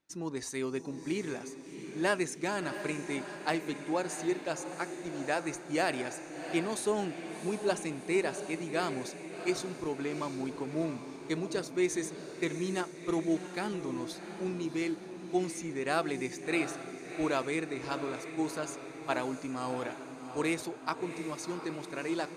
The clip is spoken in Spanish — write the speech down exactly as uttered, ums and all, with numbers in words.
mismo deseo de cumplirlas, la desgana frente a efectuar ciertas actividades diarias que no son muy placenteras, que digamos, es un problema muy común, que muchas veces termina provocándonos un nivel considerable de estrés por haber dejado las cosas para última hora. Por eso, a continuación te mostraré la